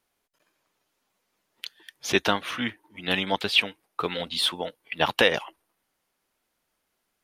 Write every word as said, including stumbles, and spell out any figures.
C'est un flux, une alimentation, comme on dit souvent une artère.